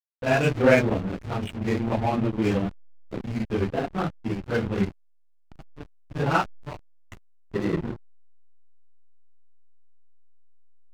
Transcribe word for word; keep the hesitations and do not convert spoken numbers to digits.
that adrenaline that comes from getting behind the wheel, what you do, that must be incredibly hard. It is.